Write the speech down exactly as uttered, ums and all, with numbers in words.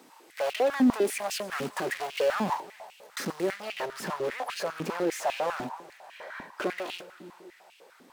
메릴랜드 싱싱라이터들인데요. 두 명의 남성으로 구성이 되어 있어요. 그런데